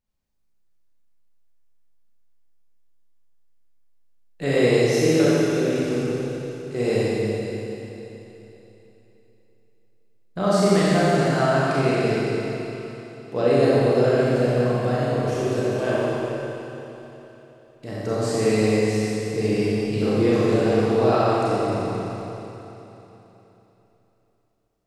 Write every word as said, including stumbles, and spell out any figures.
Eh, sí, lo, lo he visto. Eh, no, sí, me encanta, nada más que por ahí la computadora ahorita también me acompaña porque yo te renuevo. Entonces, eh, y los viejos ya los he jugado, ¿viste? Cuando,